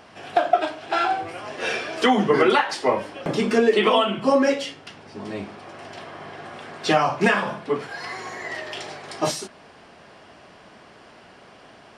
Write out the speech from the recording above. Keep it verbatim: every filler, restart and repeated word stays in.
George, but relax, bro. Keep, Keep it on. Go on, Mitch. It's not me. Ciao. Now.